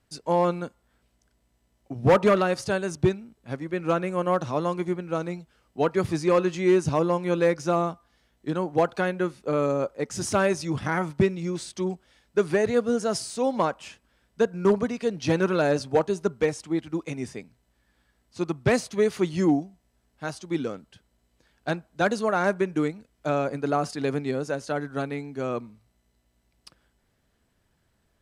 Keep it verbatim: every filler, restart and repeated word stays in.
on what your lifestyle has been. Have you been running or not? How long have you been running? What your physiology is, how long your legs are, you know, what kind of uh, exercise you have been used to. The variables are so much that nobody can generalize what is the best way to do anything. So the best way for you has to be learned. And that is what I have been doing uh, in the last eleven years. I started running um,